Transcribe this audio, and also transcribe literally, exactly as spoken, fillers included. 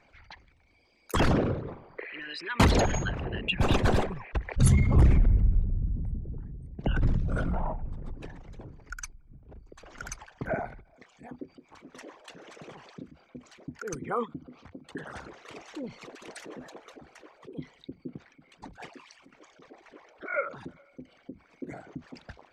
know, there's not much time left for that treasure. There we go.